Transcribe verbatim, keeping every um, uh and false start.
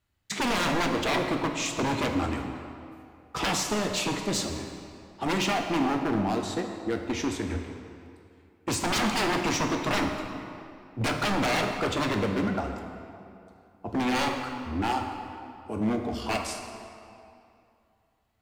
इसके लिए अपना बचाव के कुछ तरीके अपनाने होंगे। खांसते छींकते समय हमेशा अपने मुंह को रुमाल से या टिश्यू से ढकें। इस्तेमाल किए हुए टिश्यू को तुरंत ढक्कनदार कचरे के डब्बे में डाल दें। अपनी आंख, नाक और मुंह को हाथ से